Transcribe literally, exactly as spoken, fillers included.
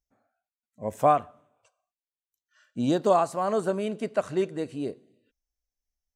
غفار۔ یہ تو آسمان و زمین کی تخلیق دیکھیے،